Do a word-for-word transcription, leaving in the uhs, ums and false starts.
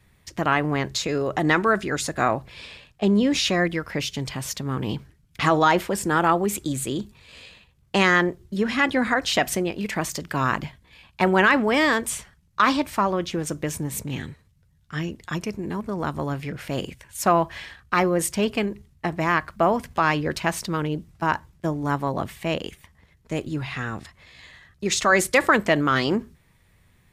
that I went to a number of years ago, and you shared your Christian testimony, how life was not always easy, and you had your hardships, and yet you trusted God. And when I went, I had followed you as a businessman. I, I didn't know the level of your faith. So I was taken aback both by your testimony, but the level of faith that you have. Your story is different than mine.